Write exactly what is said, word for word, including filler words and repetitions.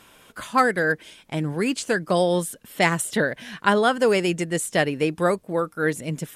harder and reach their goals faster. I love the way they did this study. They broke workers into